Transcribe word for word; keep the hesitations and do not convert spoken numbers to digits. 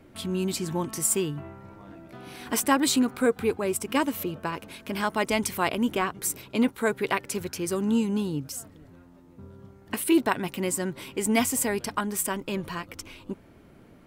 communities want to see. Establishing appropriate ways to gather feedback can help identify any gaps, inappropriate activities or new needs. A feedback mechanism is necessary to understand impact,